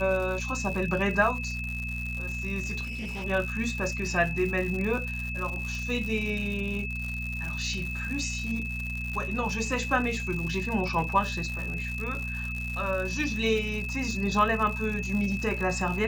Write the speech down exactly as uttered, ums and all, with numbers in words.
Euh, je crois que ça s'appelle Braid Out. Euh, c'est c'est le truc qui me convient le plus parce que ça démêle mieux. Alors, je fais des... Alors, je sais plus si... Ouais, non, je sèche pas mes cheveux. Donc, j'ai fait mon shampoing, je sèche pas mes cheveux. Euh, juste, je les... Tu sais, j'enlève un peu d'humidité avec la serviette.